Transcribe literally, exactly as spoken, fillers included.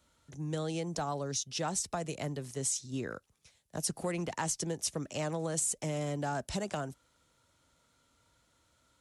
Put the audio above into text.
million dollars just by the end of this year. That's according to estimates from analysts and uh, Pentagon.